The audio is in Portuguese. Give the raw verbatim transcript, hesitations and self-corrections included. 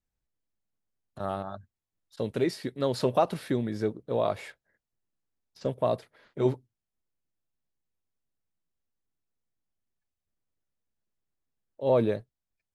Ah, são três filmes. Não, são quatro filmes, eu, eu acho. São quatro. Eu, olha.